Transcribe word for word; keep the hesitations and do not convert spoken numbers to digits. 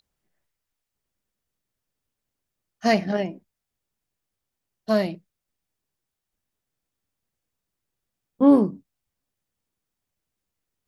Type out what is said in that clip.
はいはい。はい。うん。